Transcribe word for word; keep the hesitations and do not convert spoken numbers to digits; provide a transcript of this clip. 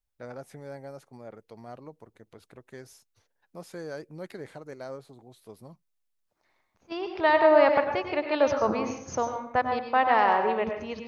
La verdad sí me dan ganas como de retomarlo porque pues creo que es, no sé, hay- no hay que dejar de lado esos gustos, ¿no? Sí, claro, y aparte creo que los hobbies son también para divertirte